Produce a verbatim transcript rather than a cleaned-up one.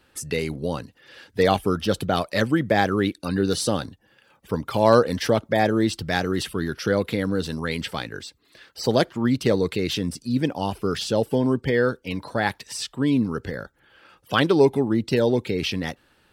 day one. They offer just about every battery under the sun, from car and truck batteries to batteries for your trail cameras and rangefinders. Select retail locations even offer cell phone repair and cracked screen repair. Find a local retail location at